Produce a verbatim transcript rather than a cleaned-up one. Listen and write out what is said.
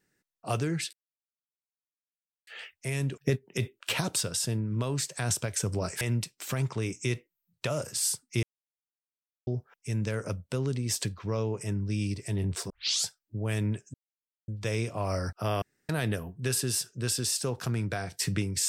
others. And it, it caps us in most aspects of life. And frankly, it does it in their abilities to grow and lead and influence when they are, uh, and I know this is, this is still coming back to being